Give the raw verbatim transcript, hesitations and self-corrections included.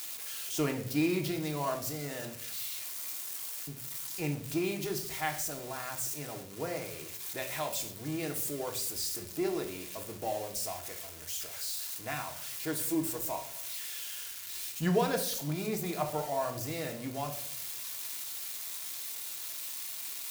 So engaging the arms in engages pecs and lats in a way that helps reinforce the stability of the ball and socket under stress. Now, here's food for thought. You want to squeeze the upper arms in. You want